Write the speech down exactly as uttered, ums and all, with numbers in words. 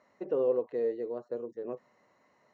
y todo lo que llegó a hacer Rusia, ¿no?